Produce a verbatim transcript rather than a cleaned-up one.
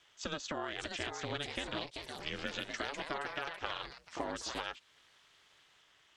For the story and a chance to win a Kindle, you visit travelguard dot com forward slash